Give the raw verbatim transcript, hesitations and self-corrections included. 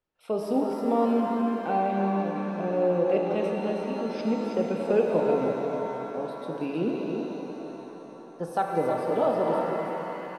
Versucht man, einen, äh, repräsentativen Schnitt der Bevölkerung auszuwählen. Das sagt dir was, oder? Also das